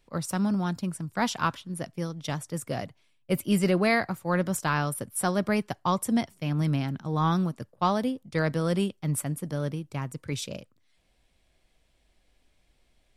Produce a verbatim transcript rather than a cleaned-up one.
or someone wanting some fresh options that feel just as good. It's easy to wear, affordable styles that celebrate the ultimate family man, along with the quality, durability, and sensibility dads appreciate.